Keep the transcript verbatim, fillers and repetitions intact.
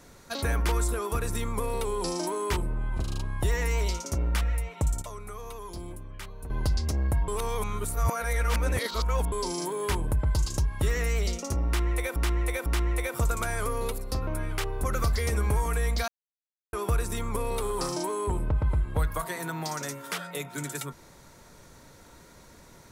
Tempo schreeuwen, wat is die move? Yeah. Oh no. Boom, besnauwen en ik roem en ik ga door. Yeah. Ik heb, ik heb, ik heb gat in mijn hoofd. Word wakker in de morning. Wat is die move? Word wakker in de morning. Ik doe niet eens mijn